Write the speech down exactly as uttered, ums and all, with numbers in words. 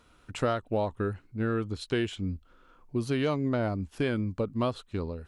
A track walker near the station was a young man, thin but muscular.